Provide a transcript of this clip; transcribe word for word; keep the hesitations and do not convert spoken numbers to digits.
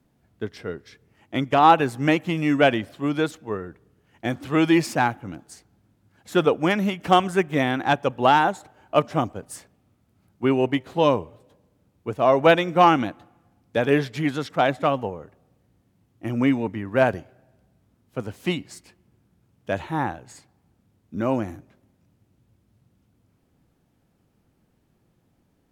the church. And God is making you ready through this word and through these sacraments, so that when He comes again at the blast of trumpets, we will be clothed with our wedding garment, that is Jesus Christ our Lord, and we will be ready for the feast that has no end.